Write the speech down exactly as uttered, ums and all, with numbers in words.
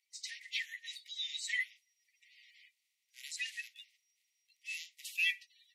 Its temperature is below zero. How does that happen? Well, in fact,